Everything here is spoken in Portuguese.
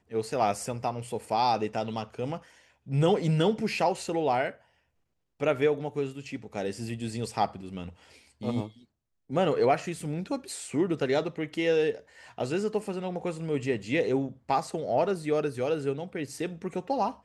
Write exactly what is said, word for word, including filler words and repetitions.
eu, sei lá, sentar num sofá, deitar numa cama, não, e não puxar o celular pra ver alguma coisa do tipo, cara. Esses videozinhos rápidos, mano. Aham. E, mano, eu acho isso muito absurdo, tá ligado? Porque eh, às vezes eu tô fazendo alguma coisa no meu dia a dia, eu passam horas e horas e horas, eu não percebo porque eu tô lá.